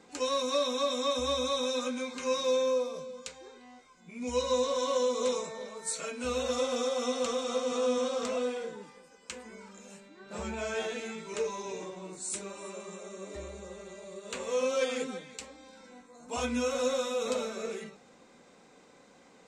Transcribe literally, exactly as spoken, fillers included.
Bana